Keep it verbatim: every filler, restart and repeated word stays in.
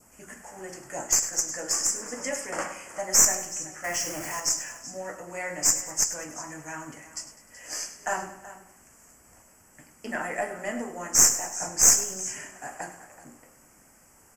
You could call it a ghost, because a ghost is a little bit different than a psychic impression. It has more awareness of what's going on around it. Um, you know, I, I remember once uh, um, seeing a, a